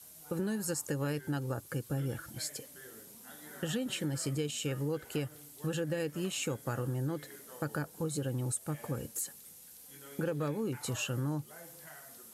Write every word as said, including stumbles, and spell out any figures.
вновь застывает на гладкой поверхности. Женщина, сидящая в лодке, выжидает еще пару минут, пока озеро не успокоится. Гробовую тишину